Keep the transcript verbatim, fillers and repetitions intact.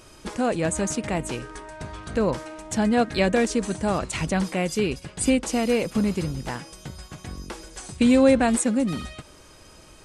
부터 여섯 시까지 또 저녁 여덟 시부터 자정까지 세 차례 보내드립니다. 브이오에이 방송은